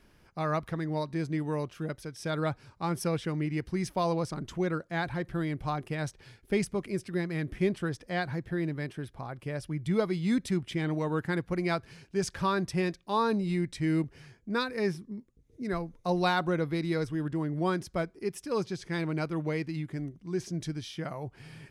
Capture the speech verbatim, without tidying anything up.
our upcoming Walt Disney World trips, et cetera on social media. Please follow us on Twitter at Hyperion Podcast, Facebook, Instagram, and Pinterest at Hyperion Adventures Podcast. We do have a YouTube channel where we're kind of putting out this content on YouTube, not as you know, elaborate a video as we were doing once, but it still is just kind of another way that you can listen to the show.